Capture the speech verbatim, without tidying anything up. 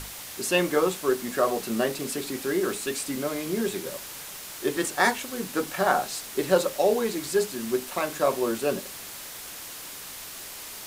The same goes for if you travel to nineteen sixty-three or sixty million years ago. If it's actually the past, it has always existed with time travelers in it.